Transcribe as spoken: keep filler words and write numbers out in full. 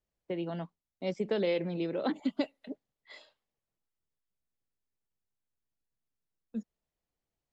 te digo, no, necesito leer mi libro.